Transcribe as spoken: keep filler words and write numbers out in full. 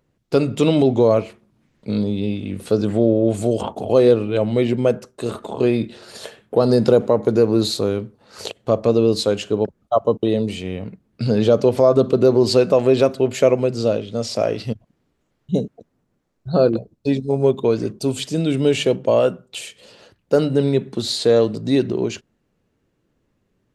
tanto no meu lugar, e fazer, vou, vou recorrer, é o mesmo método que recorri quando entrei para a P W C, para a P W C, desculpa, para a P M G. Já estou a falar da P W C, talvez já estou a puxar o meu desejo, não sei. Olha, diz-me uma coisa, estou vestindo os meus sapatos, tanto na minha posição de dia de hoje.